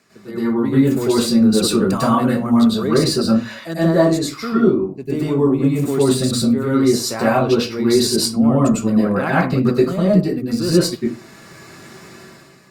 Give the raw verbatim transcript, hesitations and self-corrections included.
They were reinforcing the sort of dominant norms of racism, and that is true, that they were reinforcing some very established racist norms when they were acting, but the Klan didn't exist